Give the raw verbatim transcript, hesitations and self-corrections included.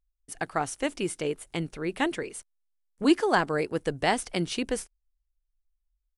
across fifty states and three countries. We collaborate with the best and cheapest